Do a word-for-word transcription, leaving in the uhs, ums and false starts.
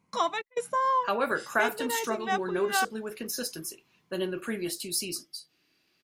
comic I saw. However, Crafton struggled more noticeably with consistency than in the previous two seasons.